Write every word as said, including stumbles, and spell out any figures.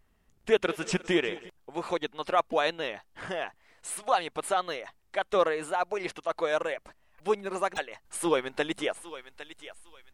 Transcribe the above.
Т тридцать четыре выходит на тропу войны. Ха, с вами пацаны, которые забыли, что такое рэп. Вы не разогнали свой менталитет, свой менталитет, свой менталитет.